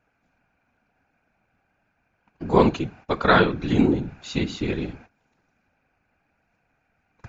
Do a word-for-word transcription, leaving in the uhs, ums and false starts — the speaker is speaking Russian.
гонки по краю длинный все серии